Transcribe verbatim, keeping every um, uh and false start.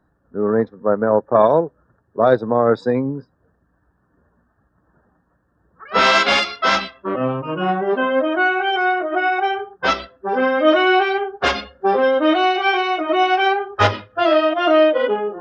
New arrangement by Mel Powell. Liza Mara sings.